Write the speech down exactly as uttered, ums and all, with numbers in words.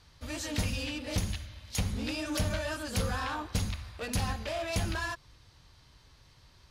Vision the evening, me and whoever else is around, when that baby in my